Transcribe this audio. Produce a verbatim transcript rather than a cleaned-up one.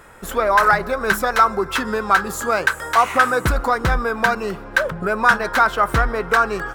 Swear, alright, them is a lambo chimney, mammy swear. Up me take on me money. Me man the cash off from me Donny.